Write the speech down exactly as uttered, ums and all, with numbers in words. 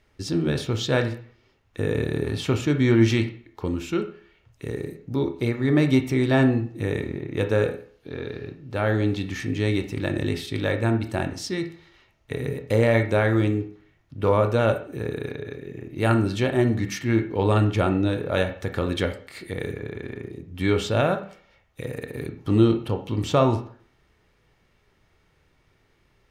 ve sosyal e, sosyobiyoloji konusu. E, bu evrime getirilen e, ya da e, Darwinci düşünceye getirilen eleştirilerden bir tanesi, e, eğer Darwin doğada e, yalnızca en güçlü olan canlı ayakta kalacak e, diyorsa, e, bunu toplumsal